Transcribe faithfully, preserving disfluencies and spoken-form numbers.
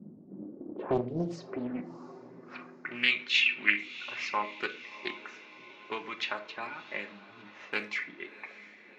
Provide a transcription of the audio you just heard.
Chinese spinach with assorted eggs, bubur cha cha, and century egg.